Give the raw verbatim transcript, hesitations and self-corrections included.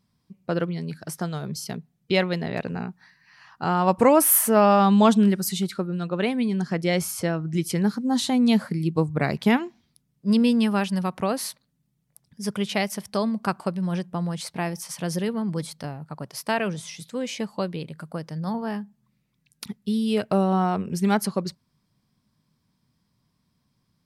Подробнее на них остановимся. Первый, наверное, вопрос. Можно ли посвящать хобби много времени, находясь в длительных отношениях, либо в браке? Не менее важный вопрос заключается в том, как хобби может помочь справиться с разрывом, будь это какое-то старое, уже существующее хобби или какое-то новое. И э, заниматься хобби